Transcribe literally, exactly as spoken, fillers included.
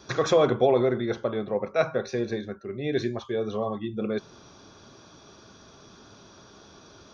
kaks hooaega Poola kõrgliigas pallinud Robert Täht peaks eelseisvaid turniire silmas pidades olema kindel mees.